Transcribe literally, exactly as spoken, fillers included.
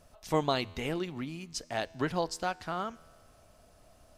for my daily reads at ritholtz dot com,